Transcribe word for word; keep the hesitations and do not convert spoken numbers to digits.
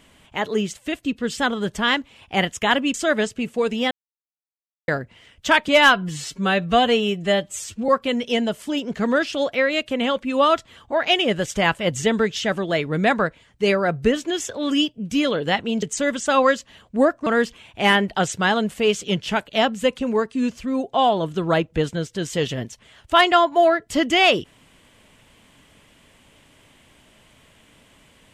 at least fifty percent of the time, and it's got to be serviced before the end of the year. Chuck Yabbs, my buddy that's working in the fleet and commercial area, can help you out, or any of the staff at Zimbrick Chevrolet. Remember, they are a business elite dealer. That means it's service hours, work owners, and a smiling face in Chuck Yabbs that can work you through all of the right business decisions. Find out more today.